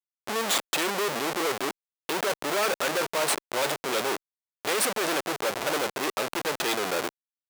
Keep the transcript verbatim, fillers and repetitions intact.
Twins Chembur నీటి road ఇంకా పురార్ under pass ప్రాజెక్టులను దేశ ప్రజలకు ప్రధానమంత్రి అంకితం చేయనున్నారు.